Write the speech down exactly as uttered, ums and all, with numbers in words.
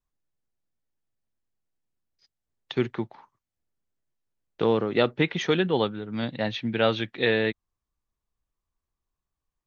Türk hukuk. Doğru. Ya peki şöyle de olabilir mi? Yani şimdi birazcık